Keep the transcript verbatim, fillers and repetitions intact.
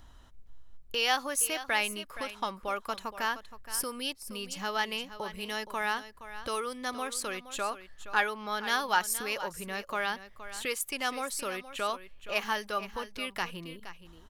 এয়া হৈছে প্ৰায় নিখুঁত সম্পৰ্ক থকা সুমিত নিঝাৱানে অভিনয় কৰা তৰুণ নামৰ চৰিত্ৰ আৰু মনা ৱাচুৱে অভিনয় কৰা সৃষ্টি নামৰ চৰিত্ৰ এহাল দম্পতীৰ কাহিনী।